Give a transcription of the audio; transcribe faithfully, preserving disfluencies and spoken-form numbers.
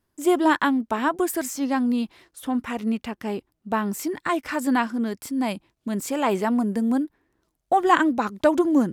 जेब्ला आं बा बोसोर सिगांनि समफारिनि थाखाय बांसिन आय खाजोना होनो थिननाय मोनसे लाइजाम मोनदोंमोन, अब्ला आं बाग्दावदोंमोन।